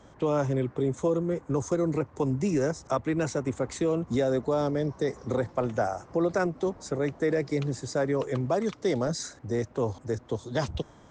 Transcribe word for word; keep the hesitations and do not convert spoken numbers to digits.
en el preinforme no fueron respondidas a plena satisfacción y adecuadamente respaldadas. Por lo tanto, se reitera que es necesario en varios temas de estos, de estos gastos